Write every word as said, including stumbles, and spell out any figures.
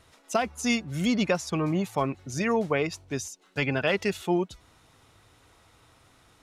zeigt sie, wie die Gastronomie von Zero Waste bis Regenerative Food